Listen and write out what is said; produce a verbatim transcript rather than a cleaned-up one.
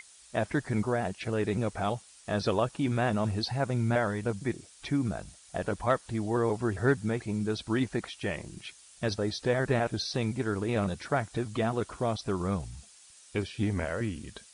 After congratulating Apal as a lucky man on his having married a beauty, two men at a party were overheard making this brief exchange as they stared at a singularly unattractive gal across the room. "Is she married?"